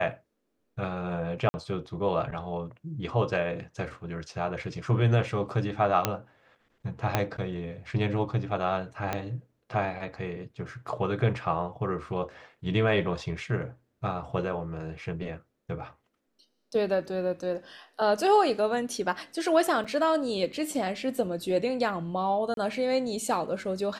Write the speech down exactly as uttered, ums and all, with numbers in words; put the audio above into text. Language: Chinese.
呃，这样子就足够了。然后以后再再说就是其他的事情，说不定那时候科技发达了，嗯他还可以十年之后科技发达，他还他还还可以就是活得更长，或者说以另外一种形式啊活在我们身边，对吧？对的，对的，对的。呃，最后一个问题吧，就是我想知道你之前是怎么决定养猫的呢？是因为你小的时候就很